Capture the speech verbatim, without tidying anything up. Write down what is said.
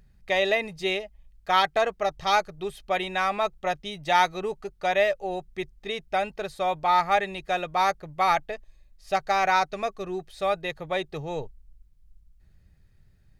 कयलनि जे काटर प्रथाक दुष्परिणामक प्रति जागरूक करय ओ पितृतन्त्र सँ बाहर निकलबाक बाट सकारात्मक रूपसँ देखबैत हो।